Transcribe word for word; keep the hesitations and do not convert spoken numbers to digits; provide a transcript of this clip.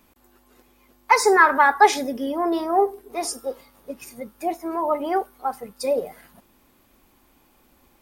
Ass n rbeɛṭac deg yunyu d ass deg tbeddert Muɣli ɣef Lezzayer.